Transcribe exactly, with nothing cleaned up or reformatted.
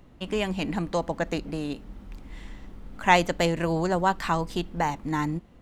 นี่ก็ยังเห็นทำตัวปกติดีใครจะไปรู้แล้วว่าเขาคิดแบบนั้น